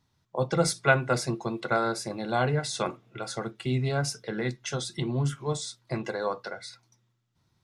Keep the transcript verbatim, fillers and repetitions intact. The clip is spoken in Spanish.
Otras plantas encontradas en el área son las orquídeas, helechos y musgos, entre otras.